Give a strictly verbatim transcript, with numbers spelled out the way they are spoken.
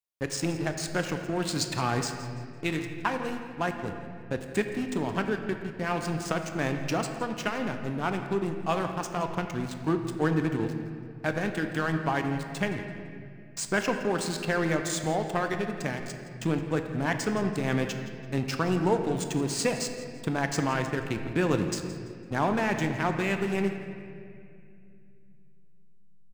that seem to have special forces ties, it is highly likely that fifty to one hundred fifty thousand such men just from China, and not including other hostile countries, groups, or individuals, have entered during Biden's tenure. Special forces carry out small targeted attacks to inflict maximum damage and train locals to assist to maximize their capabilities. Now imagine how badly any